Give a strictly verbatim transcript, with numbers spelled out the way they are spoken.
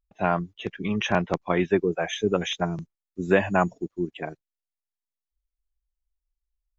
که تو این چند تا پاییز گذشته داشتم تو ذهنم خطور کرد.